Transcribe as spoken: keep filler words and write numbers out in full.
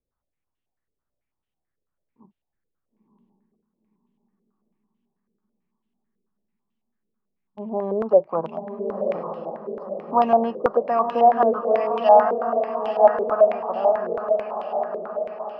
Ujú, de acuerdo. Bueno, Nico, te tengo que dejar, voy a ir a a prepararme para dormir.